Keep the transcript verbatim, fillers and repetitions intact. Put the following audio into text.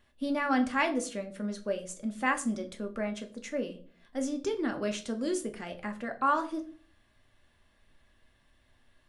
He now untied the string from his waist and fastened it to a branch of the tree, as he did not wish to lose the kite after all his